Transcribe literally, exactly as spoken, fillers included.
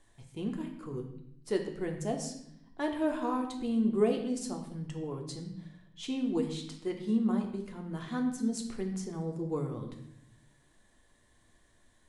"I think I could," said the princess, and her heart being greatly softened towards him, she wished that he might become the handsomest prince in all the world.